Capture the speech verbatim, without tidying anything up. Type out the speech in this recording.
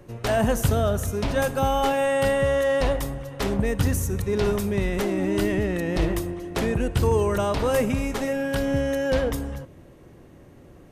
एहसास जगाए तूने जिस दिल में, फिर तोड़ा वही दिल